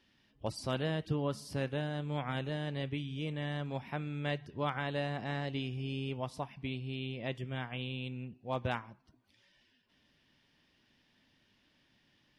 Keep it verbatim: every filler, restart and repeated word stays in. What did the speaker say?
والصلاة والسلام على نبينا محمد وعلى آله وصحبه أجمعين، وبعد.